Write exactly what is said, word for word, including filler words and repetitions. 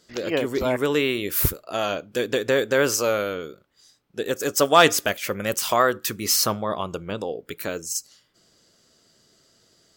Like, yeah, you, exactly. you really uh there there there's a it's it's a wide spectrum, and it's hard to be somewhere on the middle because